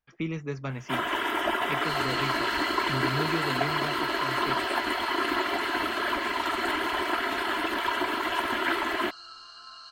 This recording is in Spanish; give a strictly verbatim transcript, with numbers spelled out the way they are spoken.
perfiles desvanecidos, ecos de risas, murmullo de lenguas extranjeras.